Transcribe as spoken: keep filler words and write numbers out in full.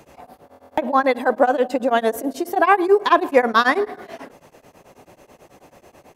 I wanted her brother to join us, and she said, "Are you out of your mind?